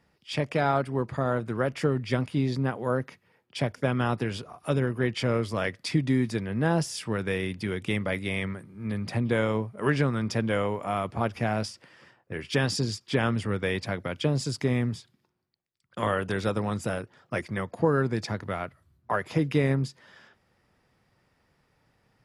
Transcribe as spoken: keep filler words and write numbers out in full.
check out, we're part of the Retro Junkies Network. Check them out. There's other great shows like Two Dudes in a Nest, where they do a game-by-game Nintendo, original Nintendo uh, podcast. There's Genesis Gems, where they talk about Genesis games. Or there's other ones that, like No Quarter, they talk about arcade games.